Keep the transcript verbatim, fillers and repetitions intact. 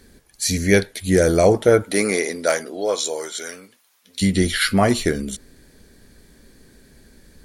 Sie wird dir lauter Dinge in dein Ohr säuseln, die dich schmeicheln.